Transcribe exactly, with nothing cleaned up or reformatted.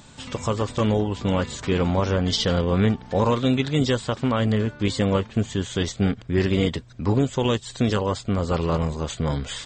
Қазақстан облысының айтыскері Маржан Исжанова мен Оралдан келген жас ақын Айнабек Бейсенғалиевтің сөз сайысын берген едік. Бүгін сол айтыстың жалғасын назарларыңызға ұсынамыз.